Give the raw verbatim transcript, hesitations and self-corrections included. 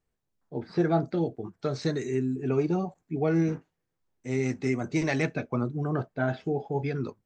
observan todo, po. Entonces el, el oído igual eh, te mantiene alerta cuando uno no está a su ojo viendo.